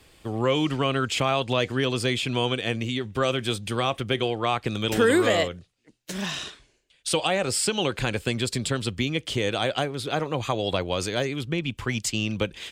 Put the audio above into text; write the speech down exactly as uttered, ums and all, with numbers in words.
Roadrunner childlike realization moment, and he, your brother just dropped a big old rock in the middle Prove of the road. It. So I had a similar kind of thing just in terms of being a kid. I, I was I don't know how old I was. I, it was maybe preteen, but